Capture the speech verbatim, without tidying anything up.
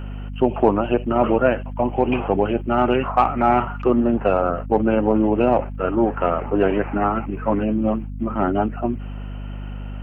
ช่วงฝนนะเฮ็ดนาบ่ได้บางคนมันก็บ่เฮ็ดนาเลยปะนาต้นนึงก็บ่แม่บ่อยู่แล้วแต่ลูกก็บ่อยากเฮ็ดนามีเข้าในเมืองมาหางานทำ